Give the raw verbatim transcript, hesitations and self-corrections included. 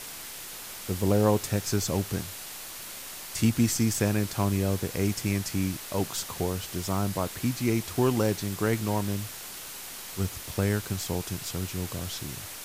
the Valero Texas Open, T P C San Antonio, the A T and T Oaks course, designed by P G A Tour legend Greg Norman with player consultant Sergio Garcia.